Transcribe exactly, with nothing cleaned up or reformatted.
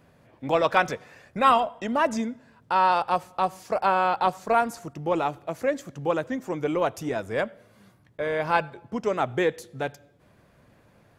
N'Golo Kante. Now, imagine uh, a, a, a, a France footballer, a French footballer, I think from the lower tiers, yeah, uh, had put on a bet that